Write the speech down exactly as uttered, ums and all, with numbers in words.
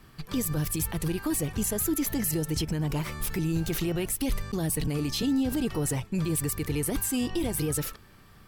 Избавьтесь от варикоза и сосудистых звездочек на ногах. В клинике Флебоэксперт лазерное лечение варикоза без госпитализации и разрезов.